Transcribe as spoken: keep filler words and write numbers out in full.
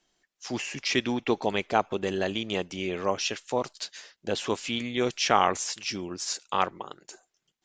Fu succeduto come capo della linea di Rochefort da suo figlio Charles Jules Armand.